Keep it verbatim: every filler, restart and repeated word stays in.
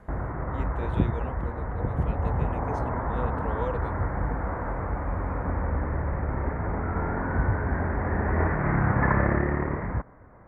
Y entonces yo digo, no, pues lo que me falta tiene que ser como de otro orden.